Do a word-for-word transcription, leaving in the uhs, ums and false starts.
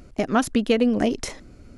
It must be getting late.